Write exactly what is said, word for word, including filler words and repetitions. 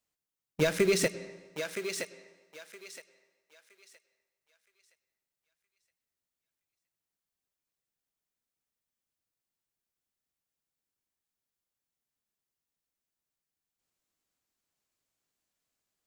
या फिर ये से या फिर ये से या फिर ये से या फिर ये से या फिर ये से